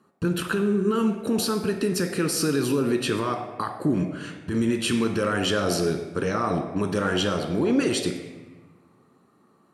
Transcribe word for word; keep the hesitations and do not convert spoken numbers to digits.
Pentru că n-am cum să am pretenția că el să rezolve ceva acum. Pe mine ce mă deranjează real, mă deranjează, mă uimește